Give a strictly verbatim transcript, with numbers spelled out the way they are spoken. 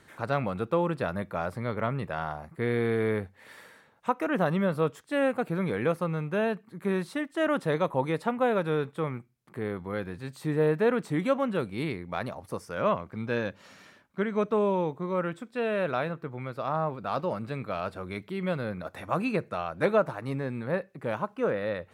가장 먼저 떠오르지 않을까 생각을 합니다. 그 학교를 다니면서 축제가 계속 열렸었는데 그 실제로 제가 거기에 참가해가지고 좀 그 뭐야 되지 제대로 즐겨본 적이 많이 없었어요. 근데 그리고 또 그거를 축제 라인업 때 보면서 아 나도 언젠가 저기에 끼면은 대박이겠다. 내가 다니는 회, 그 학교에